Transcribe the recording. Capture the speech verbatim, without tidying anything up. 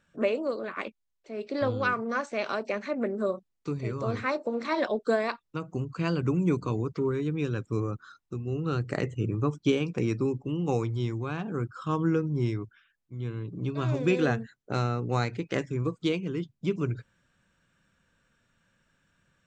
bẻ ngược lại thì cái lưng của Ừ, ông nó sẽ ở trạng thái bình thường. tôi Thì hiểu tôi rồi. thấy cũng khá là ok á. Nó cũng khá là đúng nhu cầu của tôi á, giống như là vừa tôi muốn ờ, cải thiện vóc dáng, tại vì tôi cũng ngồi nhiều quá rồi khom lưng nhiều. Nhưng, nhưng Ừ, mà không biết là ừ. ờ, ngoài cái cải thiện vóc dáng thì lý- giúp mình